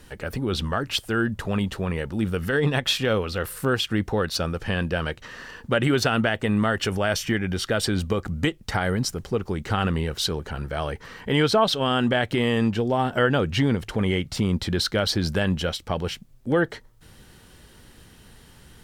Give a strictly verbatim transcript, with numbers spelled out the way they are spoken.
I think it was March third, twenty twenty. I believe the very next show was our first reports on the pandemic. But he was on back in March of last year to discuss his book, Bit Tyrants, The Political Economy of Silicon Valley. And he was also on back in July, or no, June of twenty eighteen to discuss his then just published work,